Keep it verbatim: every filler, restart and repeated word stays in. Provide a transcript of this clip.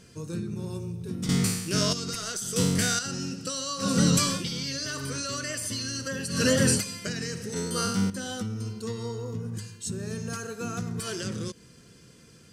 Del monte no da su canto, ni las flores silvestres perfuman tanto. Se largaba la ropa.